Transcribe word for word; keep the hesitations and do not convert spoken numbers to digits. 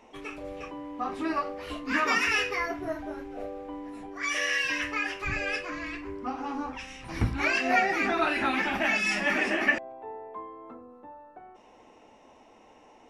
好，睡了，你看吧。好好好，哎，你看吧，你看吧。